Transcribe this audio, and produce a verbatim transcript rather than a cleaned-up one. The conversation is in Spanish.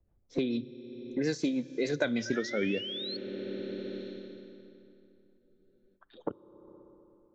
Sí, eso sí, eso también sí lo sabía.